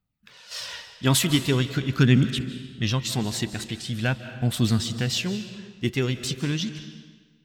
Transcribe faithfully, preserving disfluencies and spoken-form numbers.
Il y a ensuite des théories économiques. Les gens qui sont dans ces perspectives-là pensent aux incitations. Des théories psychologiques.